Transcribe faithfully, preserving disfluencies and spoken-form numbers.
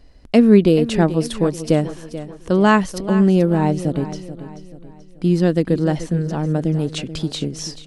Every day travels towards death, the last only arrives at it. These are the good lessons our Mother Nature teaches.